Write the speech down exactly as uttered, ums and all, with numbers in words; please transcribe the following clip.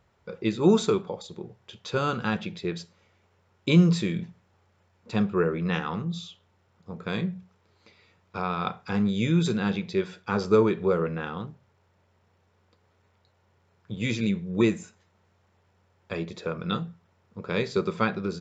it's also possible to turn adjectives into temporary nouns, okay, uh, and use an adjective as though it were a noun, usually with a determiner. Okay, so the fact that there's